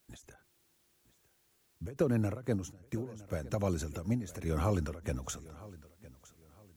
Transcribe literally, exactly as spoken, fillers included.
Betoninen rakennus näytti ulospäin tavalliselta ministeriön hallintorakennukselta.